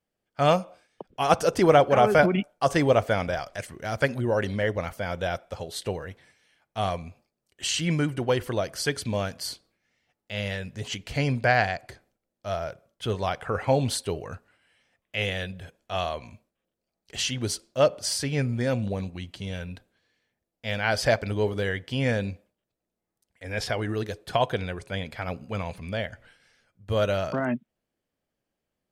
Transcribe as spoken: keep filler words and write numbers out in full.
Huh? I'll, I'll tell you what I what How I found. What you- I'll tell you what I found out. I think we were already married when I found out the whole story. Um, she moved away for like six months, and then she came back uh, to like her home store, and um, she was up seeing them one weekend, and I just happened to go over there again, and that's how we really got talking and everything. It kind of went on from there. But uh, right.